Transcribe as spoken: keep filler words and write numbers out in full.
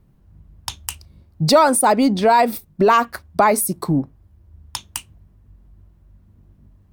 John sabi drive black bicycle.